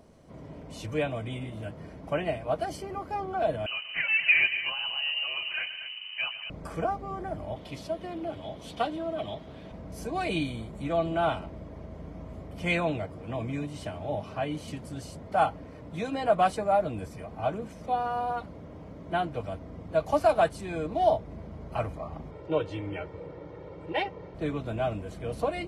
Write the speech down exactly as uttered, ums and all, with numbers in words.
渋谷のリリージャー、これね、私の考えではクラブなの、喫茶店なの、スタジオなの、すごいいろんな軽音楽のミュージシャンを輩出した有名な場所があるんですよ。アルファなんとか、だから小坂忠もアルファの人脈ねということになるんですけど、それ